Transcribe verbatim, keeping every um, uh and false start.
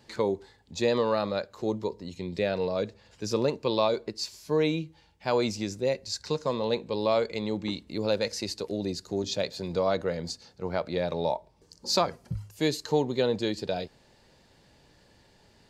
cool Jamarama chord book that you can download. There's a link below. It's free. How easy is that? Just click on the link below and you'll be you'll have access to all these chord shapes and diagrams that'll help you out a lot. So, first chord we're going to do today.